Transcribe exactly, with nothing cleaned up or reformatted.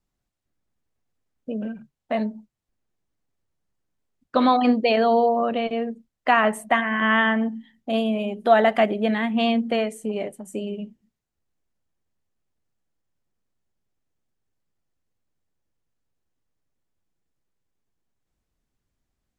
Sí, ven- como vendedores, están eh, toda la calle llena de gente, sí, es así.